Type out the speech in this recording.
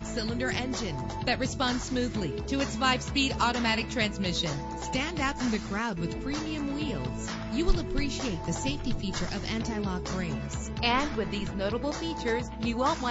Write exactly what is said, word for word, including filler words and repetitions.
cylinder engine that responds smoothly to its five-speed automatic transmission. Stand out in the crowd with premium wheels. You will appreciate the safety feature of anti-lock brakes. And with these notable features, you won't want